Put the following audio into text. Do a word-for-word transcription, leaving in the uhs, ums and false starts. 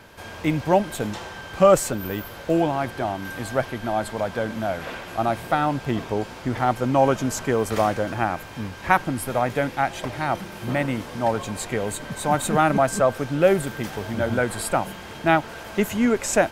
In Brompton, personally, all I've done is recognise what I don't know, and I've found people who have the knowledge and skills that I don't have. Mm. Happens that I don't actually have many knowledge and skills, so I've surrounded myself with loads of people who know loads of stuff. Now, if you accept